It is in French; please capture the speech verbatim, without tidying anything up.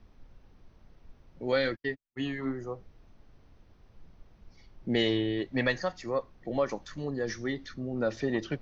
Ouais, ok. Oui, oui, oui, je vois. Mais, mais Minecraft, tu vois, pour moi, genre, tout le monde y a joué, tout le monde a fait les trucs.